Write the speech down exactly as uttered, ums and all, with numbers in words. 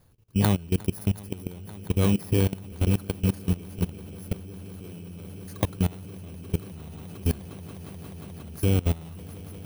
miałem wielkie szczęście, że udało mi się zamieszkać w nocnym z okna, z drzewa,